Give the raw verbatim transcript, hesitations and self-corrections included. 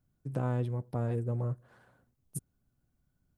uma paz, dá uma